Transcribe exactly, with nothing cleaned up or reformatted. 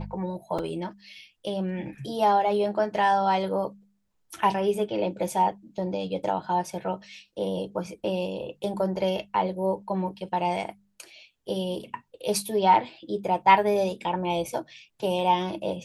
como un hobby, ¿no? Em, y ahora yo he encontrado algo a raíz de que la empresa donde yo trabajaba cerró, eh, pues eh, encontré algo como que para eh, estudiar y tratar de dedicarme a eso, que eran